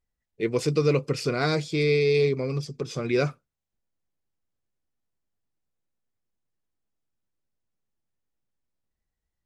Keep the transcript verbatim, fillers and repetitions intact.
eh, bocetos de los personajes, más o menos su personalidad.